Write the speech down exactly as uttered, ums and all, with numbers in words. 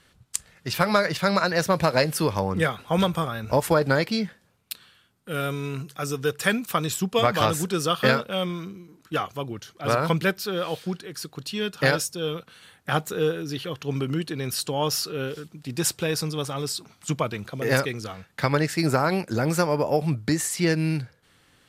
Ich fange mal, ich fang mal an, erstmal ein paar reinzuhauen. Ja, hau mal ein paar rein. Off-White Nike? Ähm, also The Ten fand ich super, war, war eine gute Sache. Ja, ähm, ja war gut. Also war? komplett äh, auch gut exekutiert. Ja. Heißt, äh, er hat äh, sich auch darum bemüht, in den Stores äh, die Displays und sowas alles. Super Ding, kann man ja. nichts gegen sagen. Kann man nichts gegen sagen. Langsam aber auch ein bisschen